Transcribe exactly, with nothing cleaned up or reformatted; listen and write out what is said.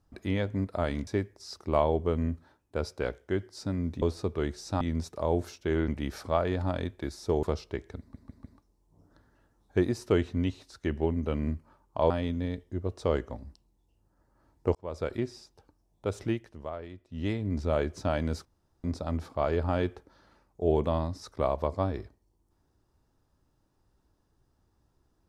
irgendein Gesetz glauben, dass der Götzen, die außer durch Dienst aufstellen, die Freiheit des Sohnes verstecken. Er ist durch nichts gebunden, auf eine Überzeugung. Doch was er ist, das liegt weit jenseits seines Glaubens an Freiheit oder Sklaverei.